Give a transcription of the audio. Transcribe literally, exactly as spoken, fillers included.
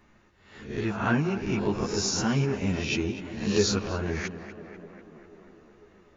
But if only people got the same energy and discipline